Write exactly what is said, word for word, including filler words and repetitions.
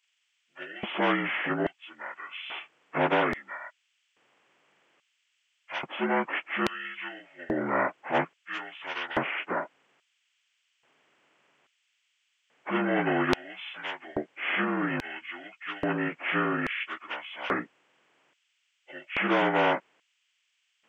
防災ヘモツナです。ただいま、竜巻注意情報が発表されました。雲の様子など、周囲の状況に注意してください。こちらは、